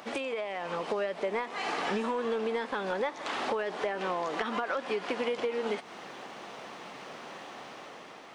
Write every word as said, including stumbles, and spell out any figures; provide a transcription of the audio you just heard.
ティであのこうやってね、日本の皆さんがね、こうやってあの頑張ろうって言ってくれてるんです。